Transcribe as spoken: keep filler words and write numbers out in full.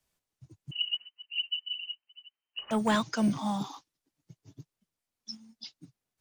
The welcome hall.